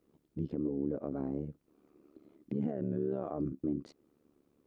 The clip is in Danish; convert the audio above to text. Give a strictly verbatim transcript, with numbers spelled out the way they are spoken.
vi kan måle og veje. Vi havde møder om, men